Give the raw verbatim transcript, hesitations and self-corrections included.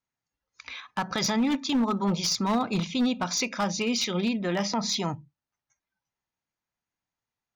Après un ultime rebondissement, il finit par s'écraser sur l'île de l'Ascension.